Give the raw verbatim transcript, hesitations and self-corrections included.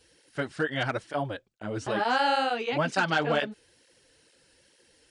f- figuring out how to film it. I was like, oh, yeah, one time I film. went